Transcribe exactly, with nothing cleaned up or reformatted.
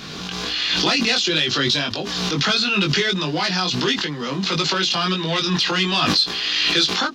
Late yesterday, for example, the president appeared in the White House briefing room for the first time in more than three months. His purpose